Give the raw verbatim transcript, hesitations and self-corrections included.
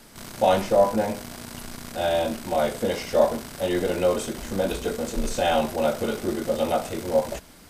fine sharpening and my finished sharpening, and you're going to notice a tremendous difference in the sound when I put it through because I'm not taking off